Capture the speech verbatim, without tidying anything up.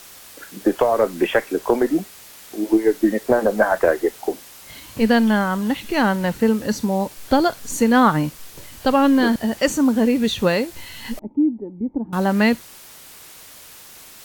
بتعرض بشكل كوميدي وبنتمنى انها تعجبكم. اذا عم نحكي عن فيلم اسمه طلق صناعي. طبعا اسم غريب شوي، اكيد بيطرح علامات